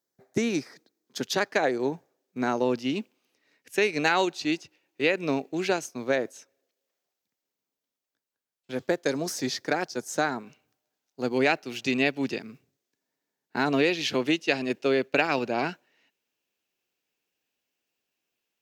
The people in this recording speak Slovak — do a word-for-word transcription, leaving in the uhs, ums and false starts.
tých, čo čakajú na lodi, chce ich naučiť jednu úžasnú vec. Že Peter, musíš kráčať sám, lebo ja tu vždy nebudem. Áno, Ježiš ho vyťahne, to je pravda,